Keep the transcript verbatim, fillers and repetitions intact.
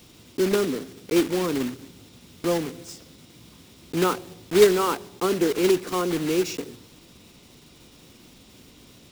Remember, eight one in Romans. Not, we are not under any condemnation.